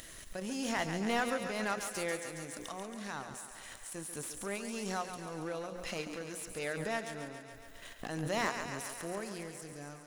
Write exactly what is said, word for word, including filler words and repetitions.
But he had never been upstairs in his own house since the spring he helped Marilla paper the spare bedroom. And that was four years ago.